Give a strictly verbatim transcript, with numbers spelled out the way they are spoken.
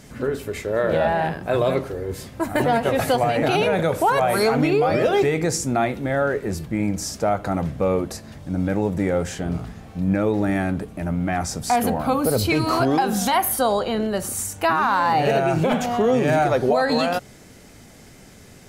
Cruise for sure. Yeah. I love a cruise. Josh, you're still thinking? I'm going to go flight. What? Really? I mean, my really? biggest nightmare is being stuck on a boat in the middle of the ocean, no land, in a massive storm. As opposed a to a vessel in the sky. Yeah, yeah. Huge cruise. Yeah. You can, like, walk Where around. You